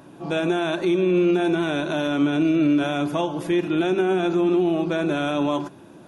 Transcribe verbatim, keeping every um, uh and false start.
ربنا إننا آمنا فاغفر لنا ذنوبنا